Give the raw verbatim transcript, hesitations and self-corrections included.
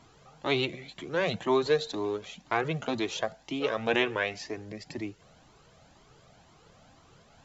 Oh, he, now he closest to Arvin close to Shakti, Amaran, Mycen, these three.